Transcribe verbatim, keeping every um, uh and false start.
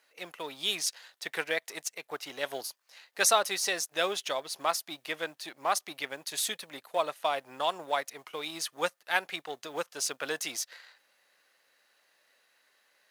employees to correct its equity levels. Kasatu says those jobs must be given to must be given to suitably qualified non-white employees with and people with disabilities.